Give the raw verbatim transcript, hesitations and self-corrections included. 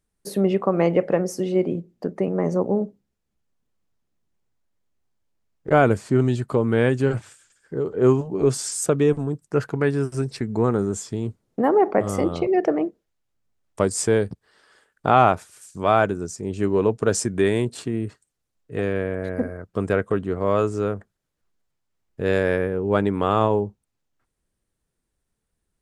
filme de comédia pra me sugerir. Tu tem mais algum? Cara, filme de comédia. Eu, eu, eu sabia muito das comédias antigonas, assim. Não, mas pode ser Ah, antiga também. pode ser. Ah, vários, assim. Gigolô por acidente, é, Pantera Cor-de-Rosa, é, O Animal.